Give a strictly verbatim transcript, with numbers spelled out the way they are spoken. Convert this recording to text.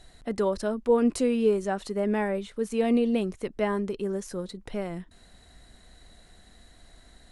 A daughter, born two years after their marriage, was the only link that bound the ill-assorted pair.